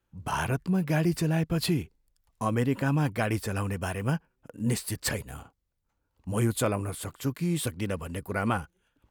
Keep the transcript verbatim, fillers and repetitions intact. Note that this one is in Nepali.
भारतमा गाडी चलाएपछि अमेरिकामा गाडी चलाउने बारेमा निश्चित छैन। म यो चलाउन सक्छु कि सक्दिनँ भन्ने कुरामा